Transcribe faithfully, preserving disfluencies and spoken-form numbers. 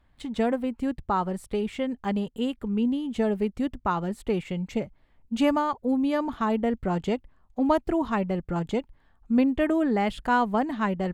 જળવિદ્યુત power station અને એક mini જળવિદ્યુત power station છે, જેમાં Umiam hydel project, Umtru hydel project, Myntdu Leshka one hydel